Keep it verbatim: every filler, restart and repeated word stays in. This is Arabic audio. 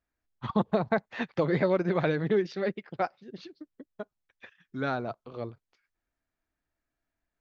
طب هي برضه يبقى على يمين والشمال يكفي. لا لا غلط.